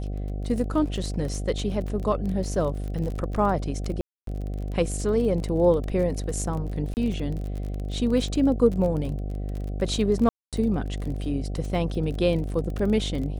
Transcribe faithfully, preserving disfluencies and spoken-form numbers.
to the consciousness that she had forgotten herself and the proprieties together. Hastily, and to all appearance with some confusion, she wished him a good morning, but she was not too much confused to thank him again for the permission